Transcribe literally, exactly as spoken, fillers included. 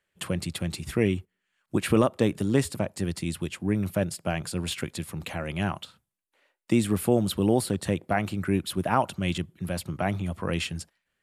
twenty twenty-three, which will update the list of activities which ring-fenced banks are restricted from carrying out. These reforms will also take banking groups without major investment banking operations